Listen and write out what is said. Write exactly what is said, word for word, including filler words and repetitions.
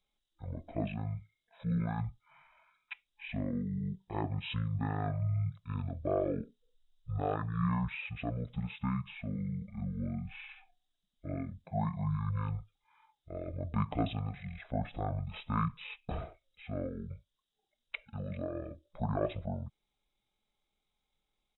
and my cousin flew in. So I haven't seen them in about nine years since I moved to the States. So it was a great reunion. Uh, my big cousin, this was his first time in the States. So it was uh, pretty awesome for me.